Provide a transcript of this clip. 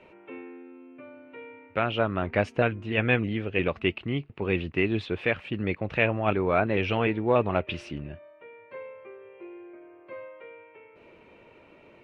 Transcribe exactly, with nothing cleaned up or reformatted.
Benjamin Castaldi a même livré leurs techniques pour éviter de se faire filmer, contrairement à Lohan et Jean-Édouard dans la piscine.